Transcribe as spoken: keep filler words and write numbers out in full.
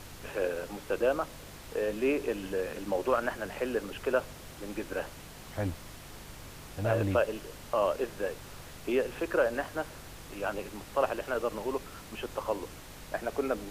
مستدامه للموضوع ان احنا نحل المشكله من جذرها. حلو. هنعمل ايه؟ اه ازاي؟ هي الفكره ان احنا يعني المصطلح اللي احنا نقدر نقوله مش التخلص، احنا كنا